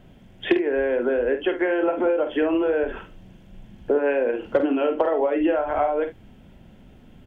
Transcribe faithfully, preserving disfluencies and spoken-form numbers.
Sí, de, de hecho que la Federación de, de Camioneros del Paraguay ya ha